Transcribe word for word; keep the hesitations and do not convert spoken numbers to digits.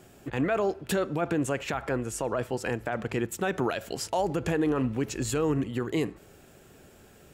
and metal to weapons like shotguns, assault rifles, and fabricated sniper rifles, all depending on which zone you're in.